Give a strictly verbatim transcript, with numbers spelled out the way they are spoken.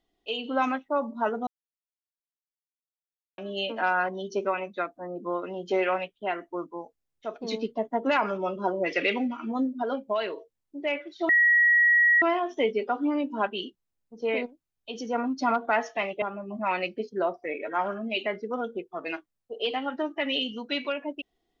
এইগুলো আমার সব ভালোভাবে, আমি হুম আহ নিজেকে অনেক যত্ন নিব, নিজের অনেক খেয়াল করব। সবকিছু হুম ঠিকঠাক থাকলে আমার মন ভালো হয়ে যাবে, এবং মন ভালো হয়ও। কিন্তু একটা সময় আছে যে তখন আমি ভাবি যে হুম এই যে যেমন হচ্ছে আমার ফার্স্ট টাইম, এটা আমার মনে হয় অনেক বেশি লস হয়ে গেল, আমার মনে হয় এটা জীবনও ঠিক হবে না। তো এটা ভাবতে ভাবতে আমি এই লুপেই পড়ে থাকি।